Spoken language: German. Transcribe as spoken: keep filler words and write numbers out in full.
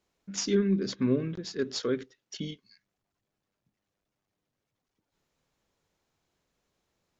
Anziehung des Mondes erzeugt Tiden.